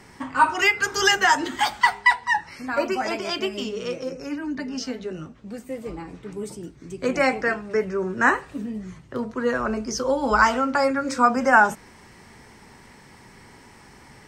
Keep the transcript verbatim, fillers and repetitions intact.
আপুরে একটু তুলে দেন। এটা কি এই রুমটা কিসের জন্য বুঝতেছি না, একটু বসি। এটা একটা বেডরুম না, উপরে অনেক কিছু। ও আয়রন টাইরন সবই দেওয়া আছে।